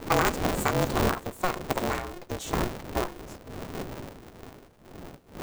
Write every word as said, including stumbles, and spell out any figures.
A lad suddenly came up and fell with a loud and sharp noise.